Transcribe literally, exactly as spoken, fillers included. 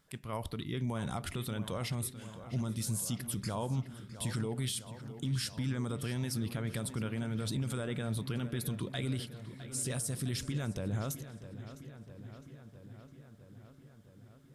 gebraucht oder irgendwo einen Abschluss oder eine Torchance, um an diesen Sieg zu glauben. Psychologisch im Spiel, wenn man da drinnen ist, und ich kann mich ganz gut erinnern, wenn du als Innenverteidiger dann so drinnen bist und du eigentlich sehr, sehr viele Spielanteile hast,